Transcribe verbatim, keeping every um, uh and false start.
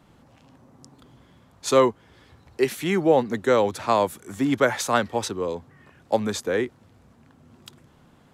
So if you want the girl to have the best time possible on this date,